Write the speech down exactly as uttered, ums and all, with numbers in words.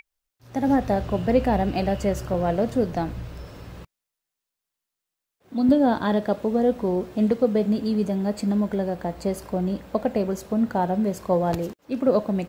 తర్వాత కొబ్బరి కారం ఎలా చేసుకోవాలో చూద్దాం. ముందుగా అర కప్పు వరకు ఎండు కొబ్బరిని ఈ విధంగా చిన్న ముక్కలుగా కట్ చేసుకొని ఒక టేబుల్ స్పూన్ కారం వేసుకోవాలి. ఇప్పుడు ఒక